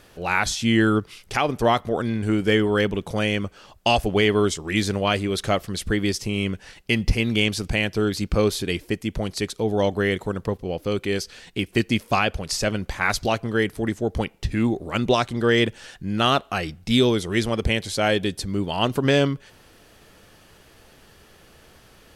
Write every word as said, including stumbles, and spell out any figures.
last year. Calvin Throckmorton, who they were able to claim off of waivers, reason why he was cut from his previous team. In ten games with the Panthers, he posted a fifty point six overall grade according to Pro Football Focus, a fifty-five point seven pass blocking grade, forty-four point two run blocking grade. Not ideal. There's a reason why the Panthers decided to move on from him.